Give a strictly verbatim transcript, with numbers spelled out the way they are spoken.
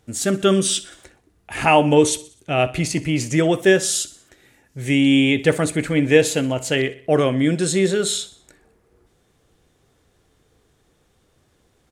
and symptoms, how most uh, P C Ps deal with this, the difference between this and, let's say, autoimmune diseases,